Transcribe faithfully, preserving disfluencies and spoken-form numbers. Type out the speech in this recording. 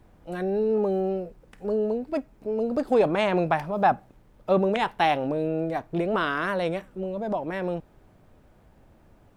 งั้นมึงมึงมึงไปมึงก็ไปคุยกับแม่มึงไปว่าแบบเออมึงไม่อยากแต่งมึงอยากเลี้ยงหมาอะไรเงี้ยมึงก็ไปบอกแม่มึง